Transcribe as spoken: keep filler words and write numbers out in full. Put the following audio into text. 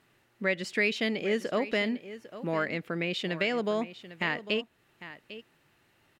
Registration is open. More information available at